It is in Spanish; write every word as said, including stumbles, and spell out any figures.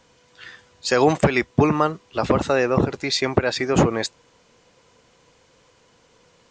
Según Philip Pullman, la fuerza de Doherty siempre ha sido su honestidad.